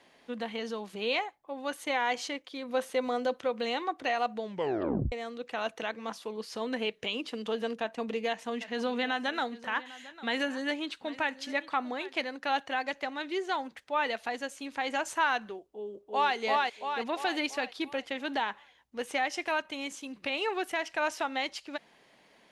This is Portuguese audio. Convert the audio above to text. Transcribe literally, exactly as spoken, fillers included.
ajuda a resolver? Ou você acha que você manda o problema pra ela bombar, querendo que ela traga uma solução de repente? Eu não tô dizendo que ela tem obrigação de resolver nada, não, tá? Mas às vezes a gente compartilha com a mãe querendo que ela traga até uma visão. Tipo, olha, faz assim, faz assado. Ou, olha, olha eu vou fazer isso aqui pra te ajudar. Você acha que ela tem esse empenho ou você acha que ela só mete que vai